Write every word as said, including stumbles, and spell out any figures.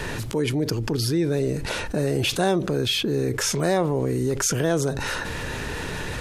depois muito reproduzida em, em estampas que se levam e a que se reza.